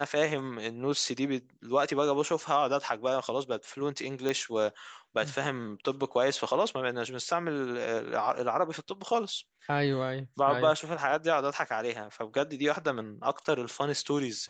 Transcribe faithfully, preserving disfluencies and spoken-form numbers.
انا فاهم النوتس دي بت- دلوقتي بقى بشوفها اقعد اضحك بقى، خلاص بقت فلوينت انجلش وبقت فاهم طب كويس، فخلاص ما بقيناش بنستعمل الع- العربي في الطب خالص. ايوه ايوه بقعد بقى ايوه. اشوف الحاجات دي اقعد اضحك عليها. فبجد دي واحده من اكتر الفان ستوريز